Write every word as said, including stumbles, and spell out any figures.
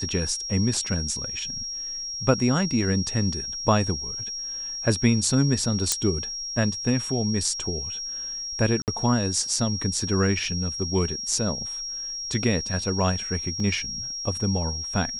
suggests a mistranslation, but the idea intended by the word has been so misunderstood and therefore mistaught that it requires some consideration of the word itself to get at a right recognition of the moral fact.